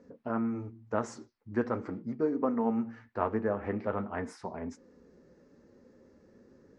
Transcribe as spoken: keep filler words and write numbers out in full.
Ähm, das wird dann von eBay übernommen, da wird der Händler dann eins zu eins